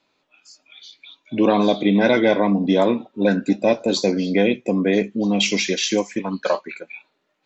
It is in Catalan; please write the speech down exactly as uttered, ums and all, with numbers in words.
Durant la Primera Guerra Mundial, l'entitat esdevingué també una associació filantròpica.